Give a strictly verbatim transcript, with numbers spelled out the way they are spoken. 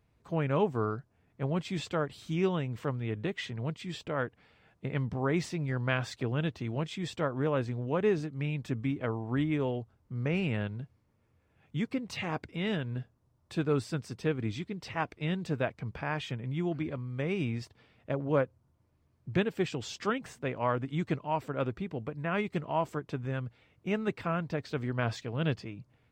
coin over, and once you start healing from the addiction, once you start embracing your masculinity, once you start realizing what does it mean to be a real man, you can tap in to those sensitivities. You can tap into that compassion, and you will be amazed at what beneficial strengths they are that you can offer to other people. But now you can offer it to them in the context of your masculinity.